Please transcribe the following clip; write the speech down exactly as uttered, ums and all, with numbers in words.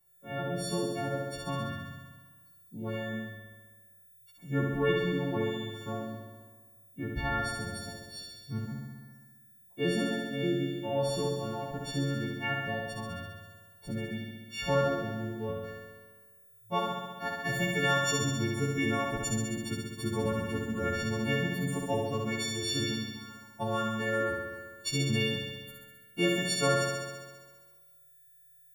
When you're breaking away from your past life, isn't maybe also an opportunity at that time to maybe try to do work? But I think it absolutely could be an opportunity to, to go in a different direction, or maybe people also make a decision on their teammate if it starts